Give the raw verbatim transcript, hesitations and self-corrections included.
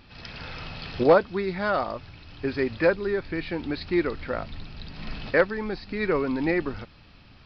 What we have is a deadly efficient mosquito trap. Every mosquito in the neighborhood